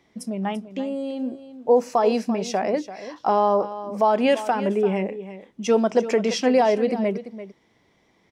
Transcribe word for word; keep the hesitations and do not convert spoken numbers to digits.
nineteen ओ five में शायद warrior family है जो मतलब ट्रेडिशनली आयुर्वेदिक मेडिसिन